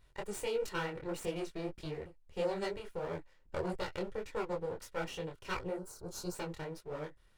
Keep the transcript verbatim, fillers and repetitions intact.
At the same time, Mercedes reappeared, paler than before, but with that imperturbable expression of countenance which she sometimes wore,